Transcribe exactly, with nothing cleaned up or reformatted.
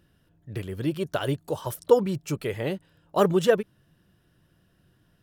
delivery की तारीख को हफ्तों बीत चुके हैं और मुझे अभी